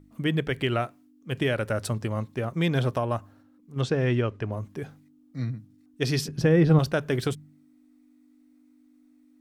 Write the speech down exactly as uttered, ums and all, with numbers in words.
Winnipegillä me tiedetään, että se on timanttia. Minnesotalla, no se ei ole timanttia. Mm. Ja siis se ei sano sitä, etteikö se olisi